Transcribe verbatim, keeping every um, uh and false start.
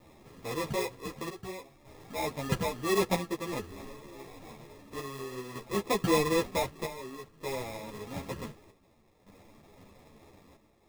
Por eso es por eso vamos a empezar directamente con él. Eh, esta piedra, esta